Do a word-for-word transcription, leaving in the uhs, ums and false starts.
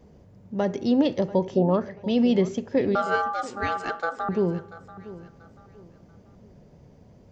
But the image of volcanoes may be the secret reason do.